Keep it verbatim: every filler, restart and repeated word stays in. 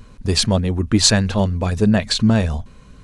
This money would be sent on by the next mail.